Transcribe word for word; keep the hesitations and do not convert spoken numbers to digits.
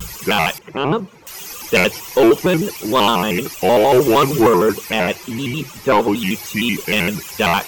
dot com. That's open line, all one word, at E W T N dot